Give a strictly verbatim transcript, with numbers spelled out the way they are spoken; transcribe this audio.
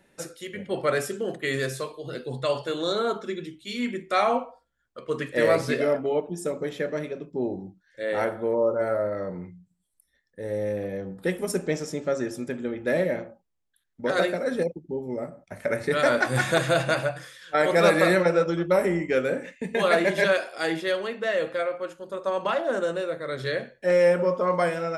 Esse quibe, pô, parece bom, porque é só cortar hortelã, trigo de quibe e tal. Vai poder que ter É, quibe é uma lazer. boa opção para encher a barriga do povo. É. Agora, é, o que é que você pensa assim em fazer? Você não teve nenhuma ideia? Bota Cara, acarajé pro povo lá. Acarajé, cara, a acarajé já contratar. vai dar dor de barriga, né? Pô, aí já, aí já é uma ideia. O cara pode contratar uma baiana, né, da Acarajé. É, botar uma baiana